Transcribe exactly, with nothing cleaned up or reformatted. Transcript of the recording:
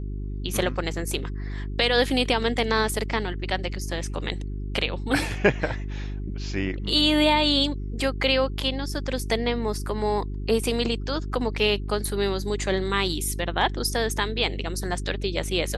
y se lo pones encima. Pero definitivamente nada cercano al picante que ustedes comen, creo. Sí. Y de ahí yo creo que nosotros tenemos como eh, similitud, como que consumimos mucho el maíz, ¿verdad? Ustedes también, digamos en las tortillas y eso.